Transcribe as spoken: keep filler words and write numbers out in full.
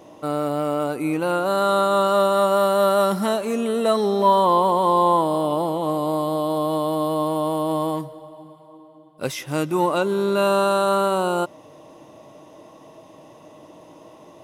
لا إله إلا الله أشهد أن لا